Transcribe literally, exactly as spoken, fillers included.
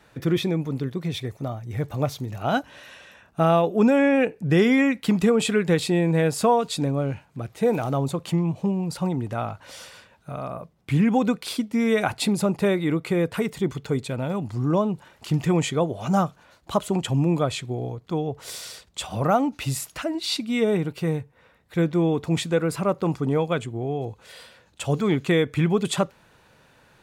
들으시는 분들도 계시겠구나. 예, 반갑습니다. 아, 오늘 내일 김태훈 씨를 대신해서 진행을 맡은 아나운서 김홍성입니다. 아, 빌보드 키드의 아침 선택 이렇게 타이틀이 붙어 있잖아요. 물론 김태훈 씨가 워낙 팝송 전문가시고 또 저랑 비슷한 시기에 이렇게 그래도 동시대를 살았던 분이어가지고 저도 이렇게 빌보드 차트